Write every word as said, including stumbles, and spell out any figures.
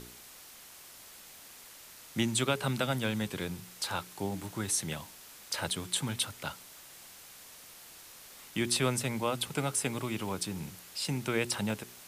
민주가 담당한 열매들은 작고 무구했으며 자주 춤을 췄다. 유치원생과 초등학생으로 이루어진 신도의 자녀들,